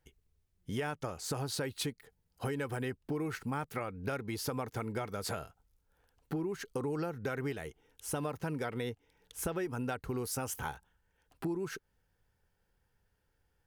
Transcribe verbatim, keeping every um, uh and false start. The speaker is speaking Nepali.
या त सहशैक्षिक होइन भने पुरुष मात्र डर्बी समर्थन गर्दछ। पुरुष रोलर डर्बीलाई समर्थन गर्ने सबैभन्दा ठुलो संस्था पुरुष